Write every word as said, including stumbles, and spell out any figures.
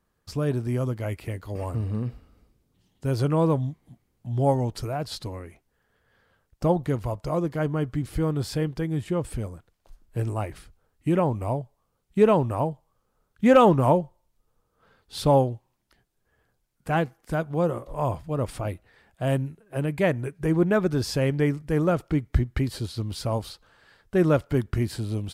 later, the other guy can't go on. Mm-hmm. There's another moral to that story. Don't give up. The other guy might be feeling the same thing as you're feeling in life. You don't know. You don't know. You don't know. So that that what a oh what a fight. And and again, they were never the same. They they left big pieces of themselves. They left big pieces of